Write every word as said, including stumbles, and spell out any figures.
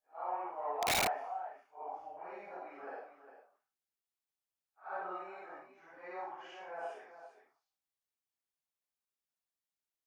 not only with our lives, but with the way that we live. I believe in Judeo-Christian ethics.